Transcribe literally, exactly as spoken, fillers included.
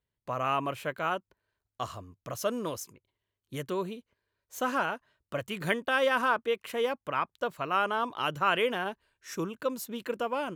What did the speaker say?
परामर्शकात् अहं प्रसन्नोऽस्मि यतोहि सः प्रतिघण्टायाः अपेक्षया प्राप्तफलानाम् आधारेण शुल्कं स्वीकृतवान्।